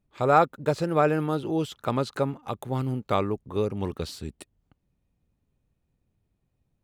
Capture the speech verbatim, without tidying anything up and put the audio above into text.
ہلاک گژھَن والٮ۪ن منٛز اوس کم از کم اکۄہُ ہَن ہُنٛد تعلُق غٲر مُلکَس سۭتۍ۔